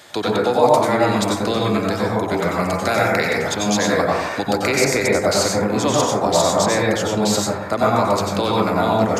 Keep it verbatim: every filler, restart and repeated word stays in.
Todetut ovat viranomaisten toiminnan tehokkuuden kannalta tärkeitä, se on selvä, mutta keskeistä tässä isossa kuvassa on se, että Suomessa tämänkaltaisen toiminnan